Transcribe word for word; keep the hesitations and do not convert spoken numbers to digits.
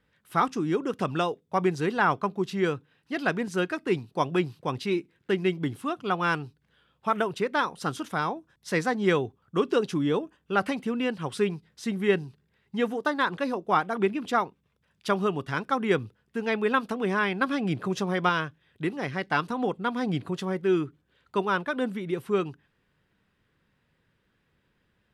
Pháo chủ yếu được thẩm lậu qua biên giới Lào, Campuchia, nhất là biên giới các tỉnh Quảng Bình, Quảng Trị, Tây Ninh, Bình Phước, Long An. Hoạt động chế tạo, sản xuất pháo xảy ra nhiều, đối tượng chủ yếu là thanh thiếu niên, học sinh, sinh viên. Nhiều vụ tai nạn gây hậu quả đặc biệt nghiêm trọng. Trong hơn một tháng cao điểm, từ ngày mười lăm tháng mười hai năm hai nghìn không trăm hai mươi ba đến ngày hai mươi tám tháng một năm hai nghìn không trăm hai mươi tư, Công an các đơn vị địa phương